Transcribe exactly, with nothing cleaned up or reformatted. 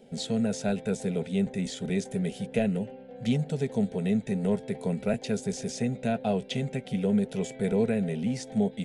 En zonas altas del oriente y sureste mexicano, viento de componente norte con rachas de sesenta a ochenta kilómetros por hora en el istmo y